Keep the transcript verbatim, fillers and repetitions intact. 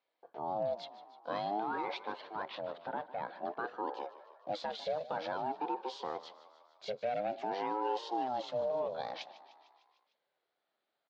Помните, двойное, что схвачено в торопях на походе, не совсем, пожалуй, переписать. Теперь ведь уже выяснилось многое, что...